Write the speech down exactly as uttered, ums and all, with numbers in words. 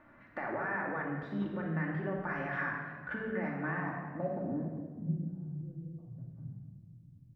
แต่ว่าวันที่วันนั้นที่เราไปอะค่ะคลื่นแรงมากไม่สามารถเรือเรือเล็กออกจากฝั่ง